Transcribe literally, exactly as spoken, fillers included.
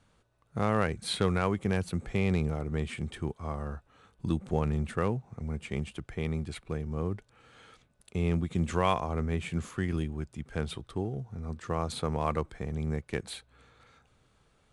All right, so now we can add some panning automation to our Loop one intro. I'm going to change to panning display mode. And we can draw automation freely with the pencil tool. And I'll draw some auto panning that gets